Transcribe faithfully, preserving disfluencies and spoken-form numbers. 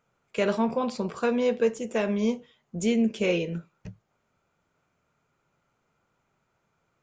qu'elle rencontre son premier petit ami, Dean Cain.